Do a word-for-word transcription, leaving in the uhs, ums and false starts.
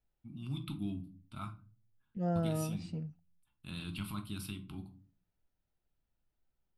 muito gol, tá? Porque Ah, assim, sim. é, eu tinha falado que ia sair pouco.